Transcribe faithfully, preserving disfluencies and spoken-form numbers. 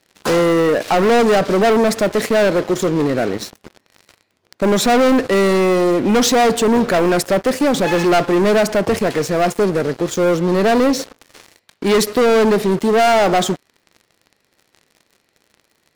eh, habló de aprobar una estrategia de recursos minerales. Como saben, eh, no se ha hecho nunca una estrategia, o sea que es la primera estrategia que se va a hacer de recursos minerales, y esto en definitiva va a suponer